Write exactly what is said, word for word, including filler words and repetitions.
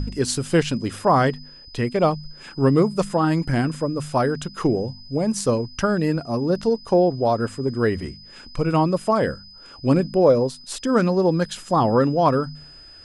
is sufficiently fried, take it up, remove the frying pan from the fire to cool. When so, turn in a little cold water for the gravy. Put it on the fire. When it boils, stir in a little mixed flour and water.